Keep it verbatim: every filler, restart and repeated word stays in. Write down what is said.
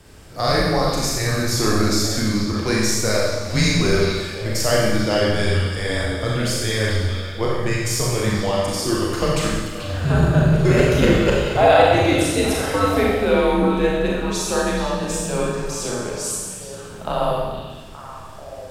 I want to stand in service to the place that we live, excited to dive in and understand what makes somebody want to serve a country. Thank you. I, I think it's it's perfect, though, that, that we're starting on this note of service. Um,